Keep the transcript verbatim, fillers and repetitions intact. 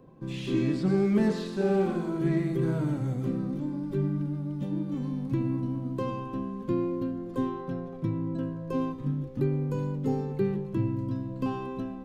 She's a mystery girl.